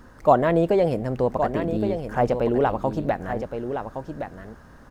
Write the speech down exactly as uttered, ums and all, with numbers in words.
ก่อนหน้านี้ก็ยังเห็นทำตัวปกติดีใครจะไปรู้ล่ะว่าเขาคิดแบบนั้นใครจะไปรู้ล่ะว่าเขาคิดแบบนั้น